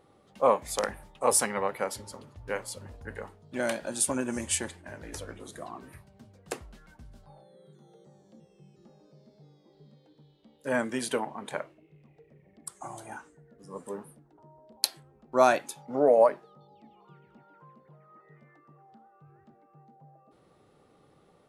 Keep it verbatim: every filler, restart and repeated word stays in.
Oh, sorry. I was thinking about casting something. Yeah, sorry. Here you go. Yeah, right. I just wanted to make sure. And these are just gone. And these don't untap. Oh, yeah. These are the blue. Right. Right.